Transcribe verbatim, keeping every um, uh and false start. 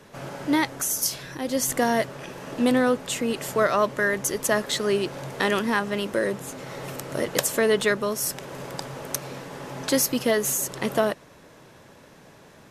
Next, I just got mineral treat for all birds. It's actually, I don't have any birds, but it's for the gerbils. Just because I thought